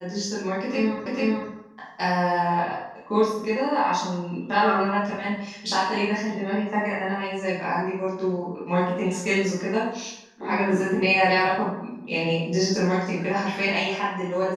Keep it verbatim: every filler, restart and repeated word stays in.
ديجيتال ماركتنج آه كورس كده، عشان فعلا انا كمان مش عارفه ليه دخل دماغي فجاه ان انا عايزه يبقى عندي برضو ماركتنج سكيلز وكده، وحاجه إمم، بالذات إمم. ان هي ليها علاقه ب يعني ديجيتال ماركتنج كده، حرفيا اي حد اللي هو